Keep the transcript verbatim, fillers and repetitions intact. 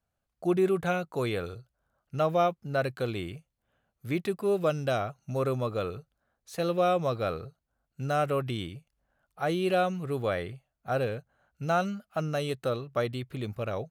कुडीरुधा कोयल, नवाब नारकली, वीतुक वंदा मरूमगल, सेल्वा मगल, नाड'दी, आयीराम रूबाई आरो नान अन्नायितल बायदि फिल्मफोराव